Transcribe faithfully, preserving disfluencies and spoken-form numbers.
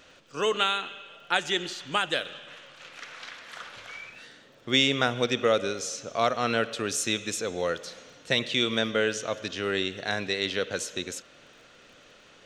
Rona Azim's mother. We Mahmoudi brothers are honored to receive this award. Thank you, members of the jury and the Asia Pacific